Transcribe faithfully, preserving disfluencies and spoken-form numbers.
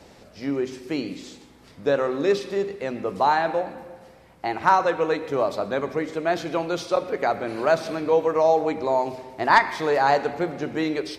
Jewish feasts that are listed in the Bible and how they relate to us. I've never preached a message on this subject. I've been wrestling over it all week long. And actually, I had the privilege of being at